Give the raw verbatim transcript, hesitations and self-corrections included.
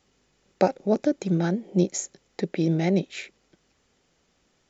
but water demand needs to be managed